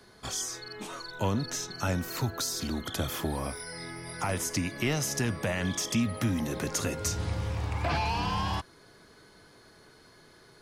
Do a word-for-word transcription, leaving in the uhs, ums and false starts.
Und ein Fuchs lugt davor, als die erste Band die Bühne betritt.